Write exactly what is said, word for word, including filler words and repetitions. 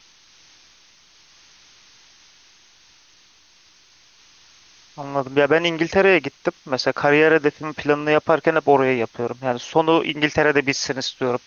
Anladım. Ya ben İngiltere'ye gittim. Mesela kariyer hedefimi planını yaparken hep oraya yapıyorum. Yani sonu İngiltere'de bitsin istiyorum.